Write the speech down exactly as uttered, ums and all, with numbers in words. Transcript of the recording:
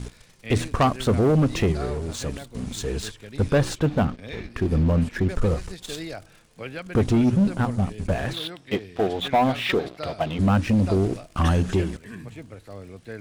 is perhaps of all material substances the best adapted to the monetary purpose. But even at that best, it falls far short of an imaginable ideal.